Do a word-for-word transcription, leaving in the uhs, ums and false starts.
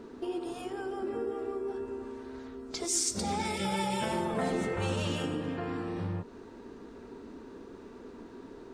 To stay with me.